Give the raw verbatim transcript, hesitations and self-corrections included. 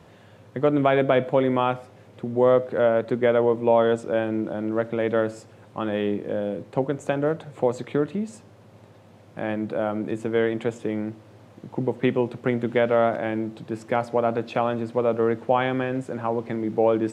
I got invited by Polymath to work uh, together with lawyers and, and regulators on a uh, token standard for securities. And um, it's a very interesting group of people to bring together and to discuss what are the challenges, what are the requirements, and how can we boil this